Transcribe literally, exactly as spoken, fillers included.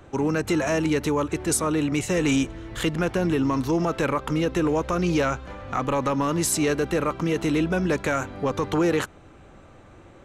المرونة العالية والاتصال المثالي خدمة للمنظومة الرقمية الوطنية عبر ضمان السيادة الرقمية للمملكة وتطوير